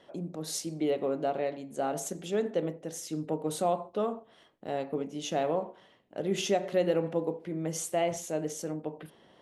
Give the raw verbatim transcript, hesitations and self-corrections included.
impossibile come da realizzare, semplicemente mettersi un poco sotto, eh, come ti dicevo, riuscire a credere un poco più in me stessa, ad essere un po' più